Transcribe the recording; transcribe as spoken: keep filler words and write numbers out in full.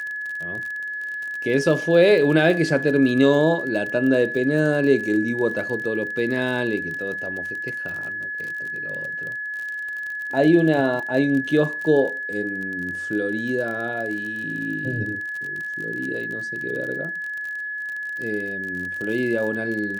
¿no? Que eso fue una vez que ya terminó la tanda de penales, que el Dibu atajó todos los penales, que todos estamos festejando, que esto, que lo otro. Hay una, hay un kiosco en Florida y. Florida y no sé qué verga. Eh, Florida y Diagonal